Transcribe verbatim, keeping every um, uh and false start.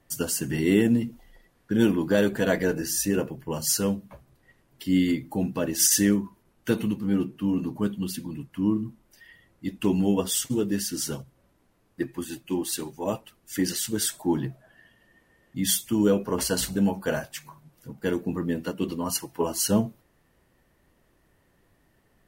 da C B N. Em primeiro lugar, eu quero agradecer à população que compareceu, tanto no primeiro turno quanto no segundo turno, e tomou a sua decisão. Depositou o seu voto, fez a sua escolha. Isto é o processo democrático. Eu quero cumprimentar toda a nossa população